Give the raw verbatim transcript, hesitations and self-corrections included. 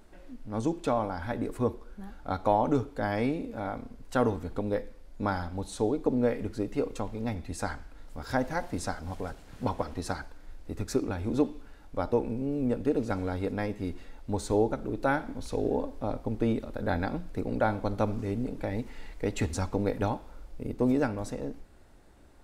nó giúp cho là hai địa phương à, có được cái à, trao đổi về công nghệ, mà một số cái công nghệ được giới thiệu cho cái ngành thủy sản và khai thác thủy sản hoặc là bảo quản thủy sản thì thực sự là hữu dụng. Và tôi cũng nhận biết được rằng là hiện nay thì một số các đối tác, một số uh, công ty ở tại Đà Nẵng thì cũng đang quan tâm đến những cái cái chuyển giao công nghệ đó. Thì tôi nghĩ rằng nó sẽ